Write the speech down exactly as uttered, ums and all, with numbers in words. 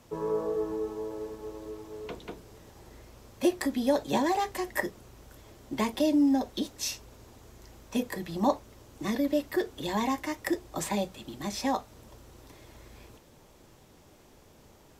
手首を柔らかく、打鍵の位置、手首もなるべく柔らかく押さえてみましょう。